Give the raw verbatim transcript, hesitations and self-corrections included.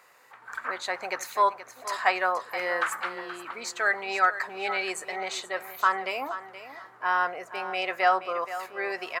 which I think its full title is the Restore New York Communities Initiative funding, um, is being made available through the